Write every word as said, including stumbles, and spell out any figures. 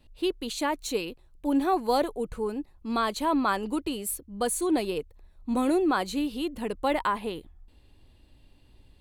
ही पिशाच्चे पुन्हा वर उठून माझ्या मानगुटीस बसू नयेत, म्हणून माझी ही धडपड आहे.